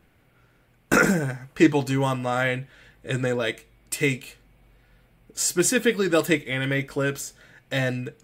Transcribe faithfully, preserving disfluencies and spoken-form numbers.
people do online, and they like take specifically they'll take anime clips and